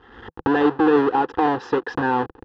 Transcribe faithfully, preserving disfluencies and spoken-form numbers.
Lay blue at R six now.